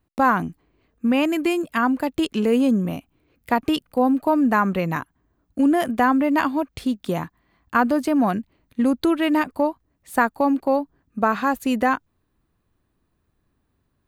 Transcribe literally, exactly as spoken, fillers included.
ᱵᱟᱝ, ᱢᱮᱱ ᱤᱫᱟᱹᱧ ᱟᱢ ᱠᱟᱴᱤᱪ ᱞᱟᱹᱭᱟᱹᱧ ᱢᱮ, ᱠᱟᱴᱤᱪ ᱠᱚᱢ ᱠᱚᱢ ᱫᱟᱢ ᱨᱮᱱᱟᱜ᱾ ᱩᱱᱟᱹᱜ ᱫᱟᱢ ᱨᱮᱱᱟᱜ ᱦᱚᱸ ᱴᱷᱤᱠ ᱜᱮᱭᱟ᱾ ᱟᱫᱚ ᱡᱮᱢᱚᱱ ᱞᱩᱛᱩᱨ ᱨᱮᱱᱟᱜ ᱠᱚ, ᱥᱟᱠᱚᱢ ᱠᱚ, ᱵᱟᱦᱟ ᱥᱤᱫ ᱟᱜ᱾